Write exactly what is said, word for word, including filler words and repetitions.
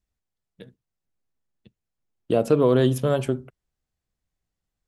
Ya tabii oraya gitmeden çok